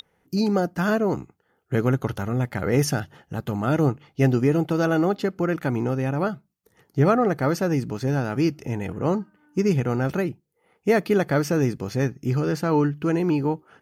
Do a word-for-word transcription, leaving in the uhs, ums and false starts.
y mataron. Luego le cortaron la cabeza, la tomaron y anduvieron toda la noche por el camino de Arabá. Llevaron la cabeza de Isboset a David en Hebrón y dijeron al rey: He aquí la cabeza de Isboset, hijo de Saúl, tu enemigo,